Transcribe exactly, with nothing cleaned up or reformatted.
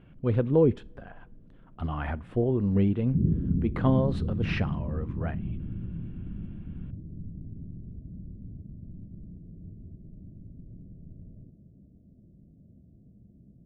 We had loitered there, and I had fallen reading because of a shower of rain.